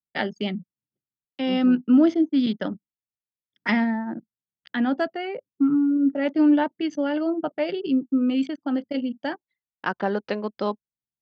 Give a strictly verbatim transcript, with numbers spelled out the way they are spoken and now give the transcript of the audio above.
Al cien. Ujú. Em, muy sencillito. Ah, anótate, mm, tráete un lápiz o algo, un papel y me dices cuando estés lista. Acá lo tengo todo